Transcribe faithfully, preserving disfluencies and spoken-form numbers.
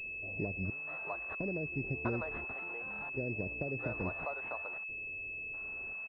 like animation technique, sounds like photoshopping.